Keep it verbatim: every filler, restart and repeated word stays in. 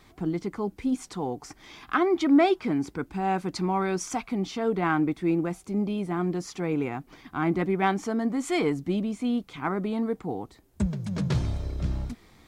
political peace talks. And Jamaicans prepare for tomorrow's second showdown between West Indies and Australia. I'm Debbie Ransom and this is B B C Caribbean Report.